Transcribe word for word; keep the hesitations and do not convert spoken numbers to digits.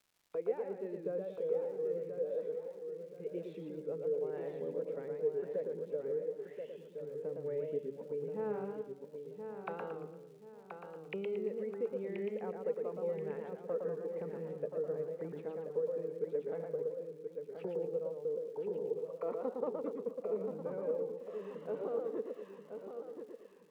But yeah, it, it does show the, the issues underlying where we're trying to protect each other in some way, given what we have. Um, in recent years, apps like Bumble and Match have partnered with companies that provide free trial courses, which are kind of like cool, but also cool. Oh no.